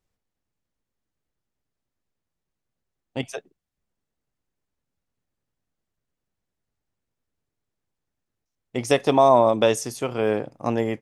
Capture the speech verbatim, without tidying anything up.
Exact. Exactement, euh, ben, c'est sûr, euh, on est